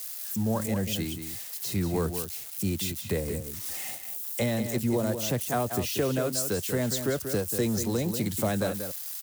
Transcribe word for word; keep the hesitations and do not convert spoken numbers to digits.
more energy to work each day. And if you want to check out the show notes, the transcript, the things linked, you can find that